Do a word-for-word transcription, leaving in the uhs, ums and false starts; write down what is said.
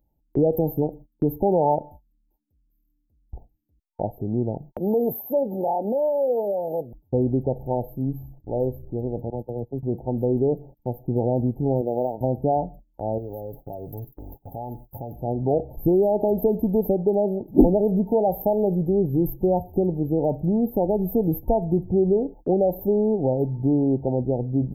Et attention, qu'est-ce qu'on aura? Ah, c'est nul, hein. Mais c'est de la merde! Bailey quatre-vingt-six. Ouais, ce qui arrive va pas m'intéresser, je vais prendre Bailey. Je pense qu'il veut rien du tout, hein. Il va valoir vingt K. Ouais, ouais, ça va, bon. trente, trente-cinq, bon. C'est encore une petite défaite, dommage. On arrive du coup à la fin de la vidéo, j'espère qu'elle vous aura plu. Si on regarde ici les stats de Pelé, on a fait, ouais, des, comment dire, des